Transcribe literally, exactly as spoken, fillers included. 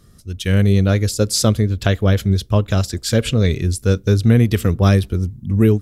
the journey. And I guess that's something to take away from this podcast exceptionally, is that there's many different ways, but the real